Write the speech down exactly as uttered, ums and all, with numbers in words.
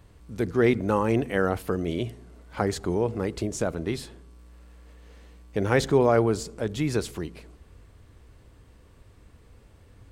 the grade nine era for me, high school, nineteen seventies. In high school, I was a Jesus freak.